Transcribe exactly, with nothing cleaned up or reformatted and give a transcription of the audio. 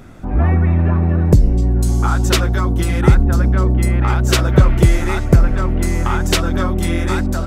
I tell her go get it. I tell her go get it. I tell her go get it. I tell her go get it. I tell her go get it.